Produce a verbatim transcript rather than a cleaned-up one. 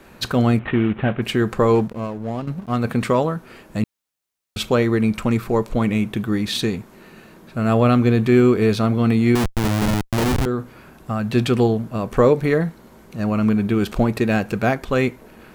It's going to temperature probe uh, one on the controller, and display reading twenty-four point eight degrees C. So now what I'm going to do is I'm going to use the uh, digital uh, probe here, and what I'm going to do is point it at the back plate,